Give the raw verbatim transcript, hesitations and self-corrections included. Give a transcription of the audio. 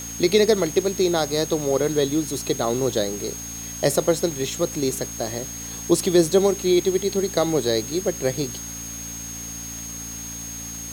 लेकिन अगर मल्टीपल तीन आ गया है तो मोरल वैल्यूज़ उसके डाउन हो जाएंगे। ऐसा पर्सन रिश्वत ले सकता है, उसकी विजडम और क्रिएटिविटी थोड़ी कम हो जाएगी बट रहेगी।